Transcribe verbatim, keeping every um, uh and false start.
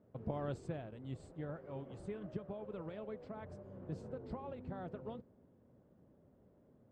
Barra said, and you you're, oh, you see them jump over the railway tracks. This is the trolley cars that run